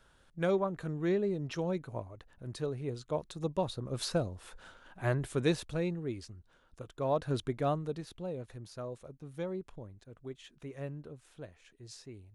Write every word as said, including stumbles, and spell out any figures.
No one can really enjoy God until he has got to the bottom of self, and for this plain reason, that God has begun the display of himself at the very point at which the end of flesh is seen.